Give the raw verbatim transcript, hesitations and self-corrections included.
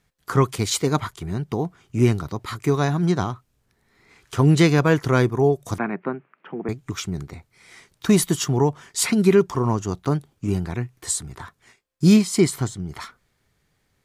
그렇게 시대가 바뀌면 또 유행가도 바뀌어가야 합니다. 경제개발 드라이브로 고단했던 천구백육십 년대, 트위스트 춤으로 생기를 불어넣어 주었던 유행가를 듣습니다. 이 시스터즈입니다.